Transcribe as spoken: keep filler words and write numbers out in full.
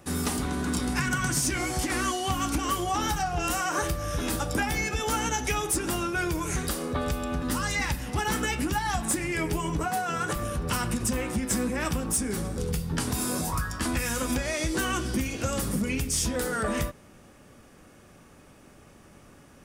And I sure can't walk on water, uh, baby, when I go to the loo. Oh yeah, when I make love to you, woman, I can take you to heaven too. And I may not be a preacher,